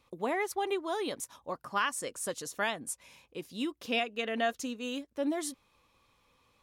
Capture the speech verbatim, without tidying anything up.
Where is Wendy Williams? Or classics such as Friends. If you can't get enough T V, then there's